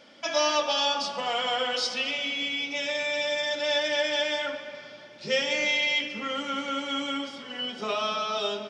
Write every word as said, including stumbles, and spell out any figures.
The bombs bursting in air came through through the